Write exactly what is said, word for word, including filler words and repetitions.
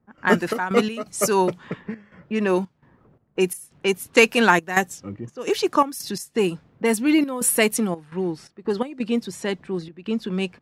and the family. So, you know, it's it's taken like that. Okay. So if she comes to stay, there's really no setting of rules, because when you begin to set rules, you begin to make